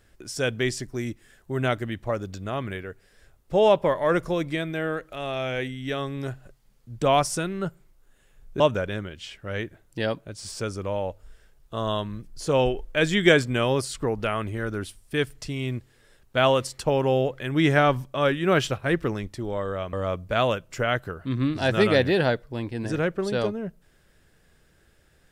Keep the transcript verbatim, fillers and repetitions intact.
said basically we're not going to be part of the denominator. Pull up our article again there, uh, young Dawson. Love that image, right? Yep. That just says it all. Um, so as you guys know, let's scroll down here. There's fifteen ballots total, and we have, uh, you know, I should hyperlink to our, um, our uh, ballot tracker. Mm-hmm. I think I did hyperlink in there. Is it hyperlinked so. on there?